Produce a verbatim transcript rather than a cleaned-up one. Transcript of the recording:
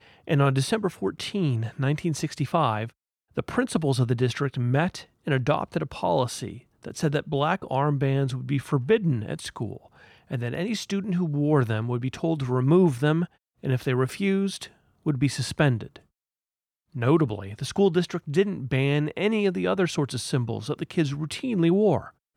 and on December fourteenth, nineteen sixty-five, the principals of the district met and adopted a policy that said that black armbands would be forbidden at school, and that any student who wore them would be told to remove them, and if they refused, would be suspended. Notably, the school district didn't ban any of the other sorts of symbols that the kids routinely wore.